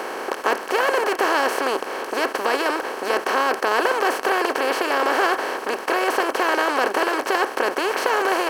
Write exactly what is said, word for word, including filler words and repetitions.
अत्यानन्दितः अस्मि यत् वयं यथा कालं वस्त्राणि प्रेषयामः विक्रयसङ्ख्यानां वर्धनं च प्रतीक्षामहे।